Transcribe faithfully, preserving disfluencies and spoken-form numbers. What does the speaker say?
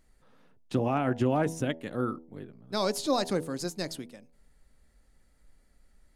July or July second or wait a minute. No, it's July twenty-first. It's next weekend.